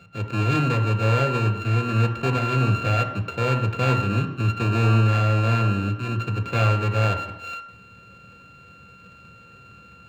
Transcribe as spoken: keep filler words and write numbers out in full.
At the end of it all, they began to put on and thought and called the president, Mister William R. Langley, into the private office.